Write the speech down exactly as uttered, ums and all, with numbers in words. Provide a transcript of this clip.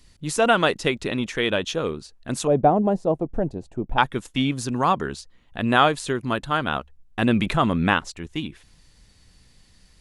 You said I might take to any trade I chose, and so I bound myself apprentice to a pack of thieves and robbers, and now I've served my time out, and am become a master thief.